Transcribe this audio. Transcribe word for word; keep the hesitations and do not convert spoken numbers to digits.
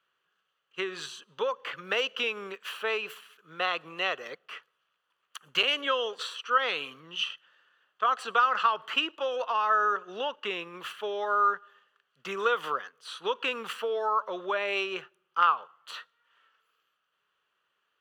his book, Making Faith Magnetic, Daniel Strange talks about how people are looking for deliverance, looking for a way out.